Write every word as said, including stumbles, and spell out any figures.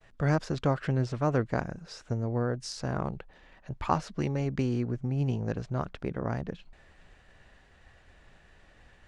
Perhaps his doctrine is of other guise than the words sound, and possibly may be with meaning that is not to be derided.